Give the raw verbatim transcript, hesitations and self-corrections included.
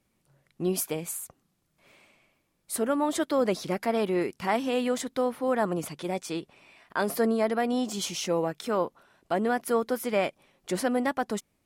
ニュースです。ソロモン諸島で開かれる太平洋諸島フォーラムに先立ち、アンソニー・アルバニージ首相は今日、バヌアツを訪れ、ジョサム・ナパト